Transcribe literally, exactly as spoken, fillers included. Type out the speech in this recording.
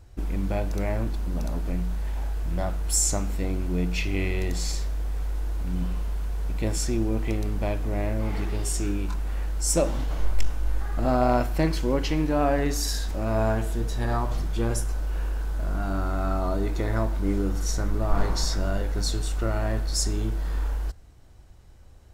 in background. I'm gonna open map something which is mm, you can see working in background. You can see. So uh, thanks for watching, guys. Uh, if it helped, just uh, you can help me with some likes. Uh, you can subscribe to see